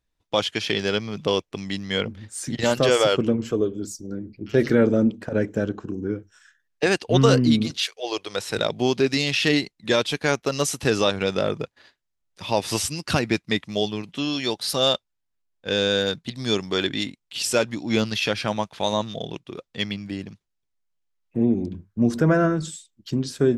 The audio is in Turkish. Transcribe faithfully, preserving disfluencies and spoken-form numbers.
Başka şeylere mi dağıttım bilmiyorum. Baştan İnanca verdim. sıfırlamış olabilirsin belki. Tekrardan karakter kuruluyor. Evet, o da Hmm. ilginç olurdu mesela. Bu dediğin şey gerçek hayatta nasıl tezahür ederdi? Hafızasını kaybetmek mi olurdu yoksa eee, bilmiyorum, böyle bir kişisel bir uyanış yaşamak falan mı olurdu? Emin değilim. Hmm. Muhtemelen s- ikinci